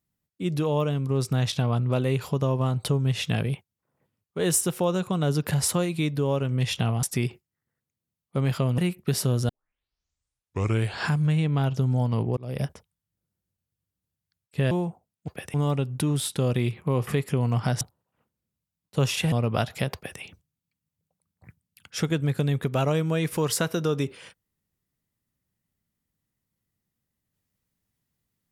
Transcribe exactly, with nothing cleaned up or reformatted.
این دعا رو امروز نشنون ولی ای خداوند تو میشنوی و استفاده کن از اون کسایی که این دعا رو میشنوستی و میخوان ریک بسازن برای همه مردمان و ولایت که تو اونا رو دوست داری و فکر اونا هست تا شما رو برکت بدی. شکرت میکنیم که برای ما این فرصت دادی